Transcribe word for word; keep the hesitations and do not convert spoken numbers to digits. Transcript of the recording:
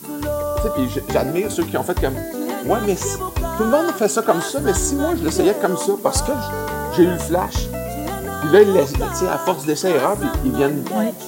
Tu sais, puis j'admire ceux qui ont fait comme, ouais, mais si, tout le monde fait ça comme ça, mais si moi je l'essayais comme ça, parce que j'ai eu le flash, puis là, tu sais, à force d'essai-erreur, puis ils viennent... Ouais.